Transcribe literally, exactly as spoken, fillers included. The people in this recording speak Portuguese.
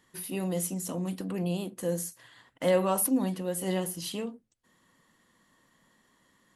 do filme, assim, são muito bonitas. É, eu gosto muito. Você já assistiu?